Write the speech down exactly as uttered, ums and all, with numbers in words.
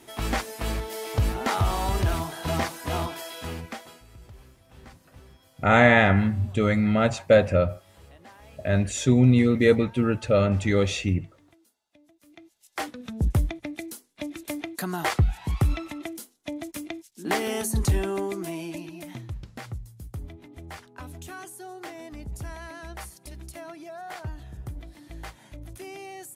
I am doing much better, and soon you'll be able to return to your sheep. Come on, listen to me. I've tried so many times to tell you this.